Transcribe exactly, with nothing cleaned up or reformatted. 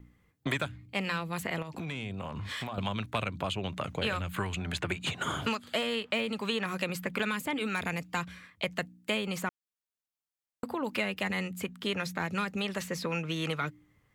Mitä? Enää on vaan se elokuva. Niin on. Maailma on mennyt parempaan suuntaan, kuin ei enää Frozen-nimistä viinaa. Mutta ei, ei niinku viinahakemista. Kyllä mä sen ymmärrän, että, että teini saa joku lukioikäinen sit kiinnostaa, että no, että miltä se sun viini vaikka